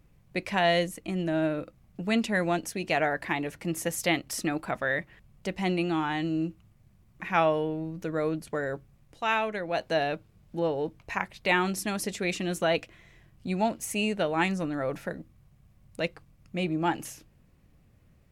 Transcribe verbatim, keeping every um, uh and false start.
because in the winter, once we get our kind of consistent snow cover, depending on how the roads were plowed or what the little packed down snow situation is like, you won't see the lines on the road for like maybe months.